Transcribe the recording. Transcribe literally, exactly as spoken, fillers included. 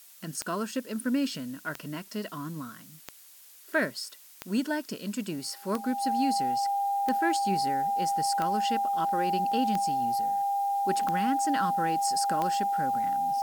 and scholarship information are connected online. First, we'd like to introduce four groups of users. The first user is the Scholarship Operating Agency user, which grants and operates scholarship programs.